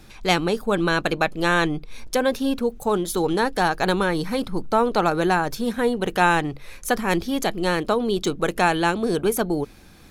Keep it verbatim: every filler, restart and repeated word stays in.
และไม่ควรมาปฏิบัติงานเจ้าหน้าที่ทุกคนสวมหน้ากากอนามัยให้ถูกต้องตลอดเวลาที่ให้บริการสถานที่จัดงานต้องมีจุดบริการล้างมือด้วยสบู่